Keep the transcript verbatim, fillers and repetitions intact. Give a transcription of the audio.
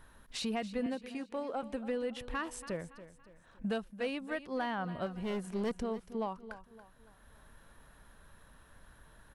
She had been the pupil of the village pastor, the favorite lamb of his little flock.